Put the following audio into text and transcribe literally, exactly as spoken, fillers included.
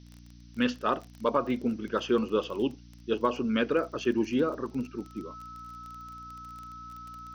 Més tard va patir complicacions de salut i es va sotmetre a cirurgia reconstructiva.